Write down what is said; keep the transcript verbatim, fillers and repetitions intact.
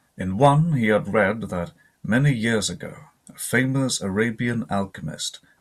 In one he had read that, many years ago, a famous Arabian alchemist